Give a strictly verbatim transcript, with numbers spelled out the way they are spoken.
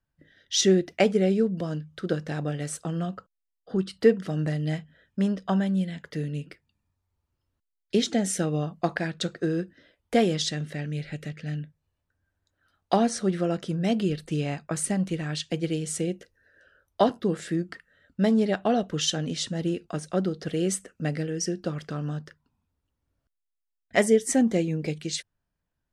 Sőt, egyre jobban tudatában lesz annak, hogy több van benne, mint amennyinek tűnik. Isten szava, akárcsak ő, teljesen felmérhetetlen. Az, hogy valaki megérti-e a Szentírás egy részét, attól függ, mennyire alaposan ismeri az adott részt megelőző tartalmat. Ezért szenteljünk egy kis